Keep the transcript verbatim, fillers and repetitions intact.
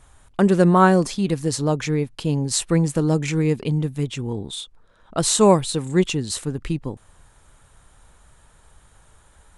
Under the mild heat of this luxury of kings springs the luxury of individuals, a source of riches for the people.